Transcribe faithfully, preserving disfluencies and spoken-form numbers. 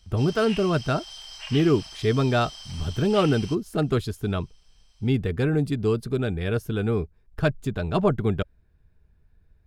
దొంగతనం తర్వాత మీరు క్షేమంగా, భద్రంగా ఉన్నందుకు సంతోషిస్తున్నాం. మీ దగ్గర నుంచి దోచుకున్న నేరస్థులను ఖచ్చితంగా పట్టుకుంటాం.